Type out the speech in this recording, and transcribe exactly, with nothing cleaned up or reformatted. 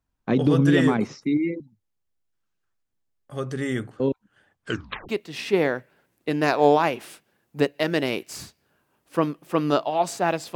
Aí Ô, dormia mais Rodrigo, cedo. Rodrigo, Ô, get to share in that life that emanates from, from the all-satisfying